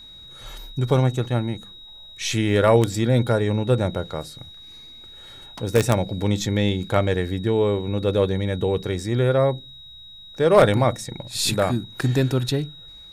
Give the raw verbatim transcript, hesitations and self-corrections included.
După nu mai cheltuiam nimic. Și erau zile în care eu nu dădeam pe acasă. Îți dai seama, cu bunicii mei camere video, nu dădeau de mine două, trei zile, era teroare maximă. Și da. c- când te întorceai?